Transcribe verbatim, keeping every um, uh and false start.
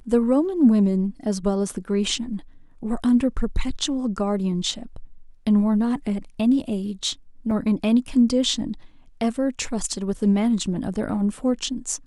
The Roman women, as well as the Grecian, were under perpetual guardianship and were not at any age nor in any condition ever trusted with the management of their own fortunes.